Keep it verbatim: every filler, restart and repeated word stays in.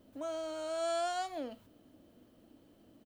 มึง